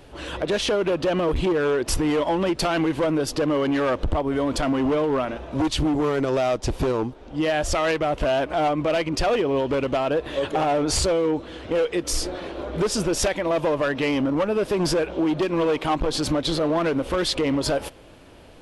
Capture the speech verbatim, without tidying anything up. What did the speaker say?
I just showed a demo here. It's the only time we've run this demo in Europe, probably the only time we will run it. Which we weren't allowed to film. Yeah, sorry about that. Um, but I can tell you a little bit about it. Okay. Uh, so, you know, it's this is the second level of our game, and one of the things that we didn't really accomplish as much as I wanted in the first game was that